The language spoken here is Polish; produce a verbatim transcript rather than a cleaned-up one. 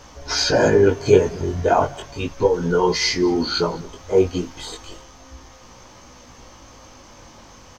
Wszelkie wydatki ponosił rząd egipski.